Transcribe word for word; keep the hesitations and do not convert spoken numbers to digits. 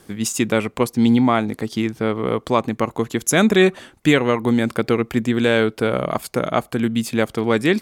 ввести даже просто минимальные какие-то платные парковки в центре. Первый аргумент, который предъявляют авто, автолюбители, автовладельцы,